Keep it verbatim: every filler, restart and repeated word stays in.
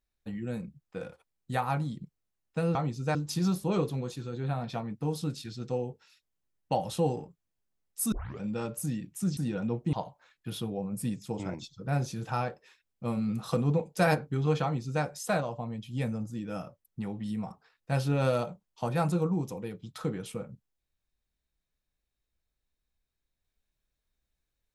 舆论的压力。但是小米是在，其实所有中国汽车就像小米都是其实都饱受自己人的自己自己人都并好，就是我们自己做出来的汽车，嗯、但是其实它嗯很多东在比如说小米是在赛道方面去验证自己的牛逼嘛，但是好像这个路走的也不是特别顺。